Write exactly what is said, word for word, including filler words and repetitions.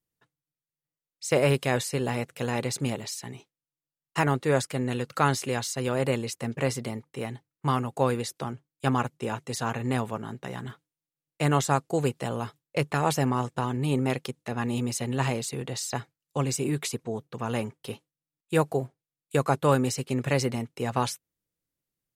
Se ei käy sillä hetkellä edes mielessäni. Hän on työskennellyt kansliassa jo edellisten presidenttien, Mauno Koiviston ja Martti Ahtisaaren neuvonantajana. En osaa kuvitella, että asemaltaan niin merkittävän ihmisen läheisyydessä olisi yksi puuttuva lenkki. Joku, joka toimisikin presidenttiä vastaan.